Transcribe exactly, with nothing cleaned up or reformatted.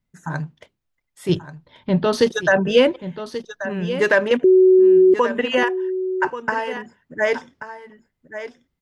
Infante. Sí. Entonces yo Sí. también, Entonces yo mm, yo también, también mm, yo también pondría a, a pondría él, a él, a él, a él